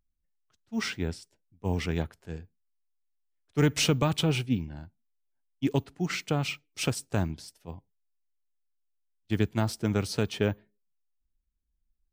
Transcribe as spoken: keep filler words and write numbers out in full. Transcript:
Któż jest, Boże, jak Ty, który przebaczasz winę i odpuszczasz przestępstwo? W dziewiętnastym wersecie